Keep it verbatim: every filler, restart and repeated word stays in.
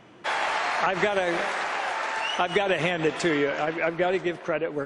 I've got to, I've got to hand it to you. I've, I've got to give credit where